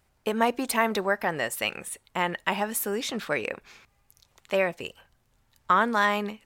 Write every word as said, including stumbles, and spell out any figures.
It might be time to work on those things, and I have a solution for you. Therapy. Online